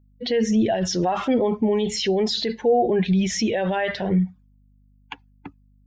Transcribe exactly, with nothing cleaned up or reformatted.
sie als Waffen- und Munitionsdepot und ließ sie erweitern.